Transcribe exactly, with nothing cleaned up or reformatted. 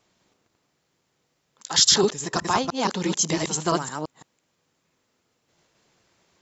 а что ты закопай, который тебя создала.